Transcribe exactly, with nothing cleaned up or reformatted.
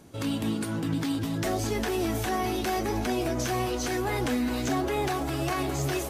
Don't you be afraid, everything will change you and I. Jumping off the edge, these